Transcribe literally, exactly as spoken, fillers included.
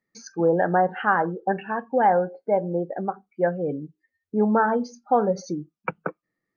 disgwyl y mae rhai yn rhagweld defnydd y mapio hyn yw maes polisi.